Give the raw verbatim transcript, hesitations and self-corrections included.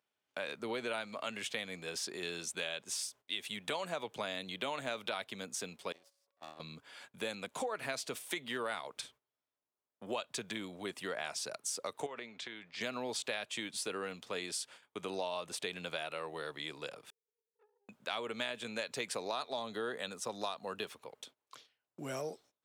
uh, the way that I'm understanding this is that if you don't have a plan, you don't have documents in place, um, then the court has to figure out what to do with your assets according to general statutes that are in place with the law of the state of Nevada or wherever you live. I would imagine that takes a lot longer and it's a lot more difficult. Well,